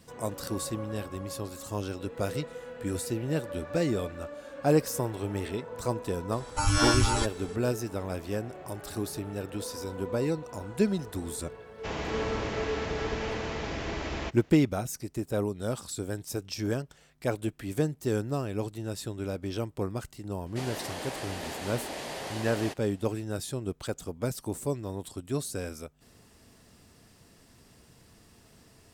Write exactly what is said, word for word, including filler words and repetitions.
Entré au séminaire des missions étrangères de Paris, puis au séminaire de Bayonne. Alexandre Méret, trente et un ans, originaire de Blazé dans la Vienne, entré au séminaire diocésain de Bayonne en deux mille douze. Le Pays Basque était à l'honneur ce vingt-sept juin, car depuis vingt et un ans et l'ordination de l'abbé Jean-Paul Martineau en mille neuf cent quatre-vingt-dix-neuf, il n'y avait pas eu d'ordination de prêtre bascophone dans notre diocèse.